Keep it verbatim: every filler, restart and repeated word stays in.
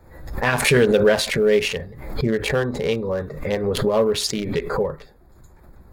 After the Restoration, he returned to England and was well received at court.